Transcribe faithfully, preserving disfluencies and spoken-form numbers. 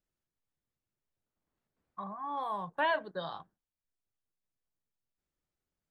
哦，怪不得。